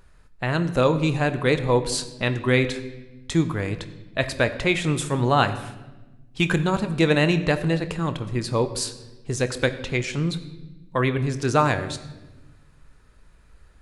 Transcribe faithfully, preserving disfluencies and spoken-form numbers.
And though he had great hopes and great, too great, expectations from life, he could not have given any definite account of his hopes, his expectations, or even his desires.